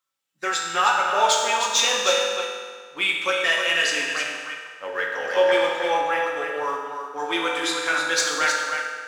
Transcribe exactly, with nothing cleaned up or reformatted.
There's not a ball screen on chin, but, but we put that in as a wrinkle. A wrinkle. But we would call a wrinkle, or, or we would do some kind of misdirect